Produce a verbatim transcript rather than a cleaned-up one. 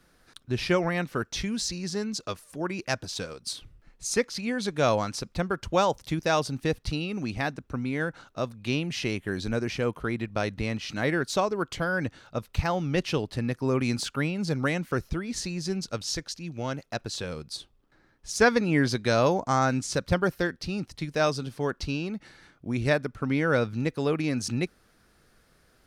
The show ran for two seasons of forty episodes. Six years ago, on September twelfth, two thousand fifteen, we had the premiere of Game Shakers, another show created by Dan Schneider. It saw the return of Kel Mitchell to Nickelodeon screens and ran for three seasons of sixty-one episodes. Seven years ago, on September thirteenth, two thousand fourteen, we had the premiere of Nickelodeon's Nick